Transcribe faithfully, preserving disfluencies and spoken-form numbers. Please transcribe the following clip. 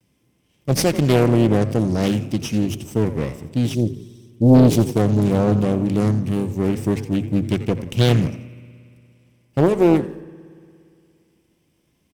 And secondarily, about the light that's used to photograph it. These are rules of thumb we all know. We learned the very first week we picked up a camera. However,